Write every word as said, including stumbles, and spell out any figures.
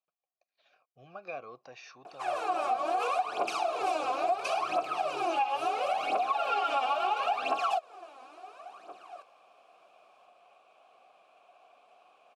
Uma garota chuta no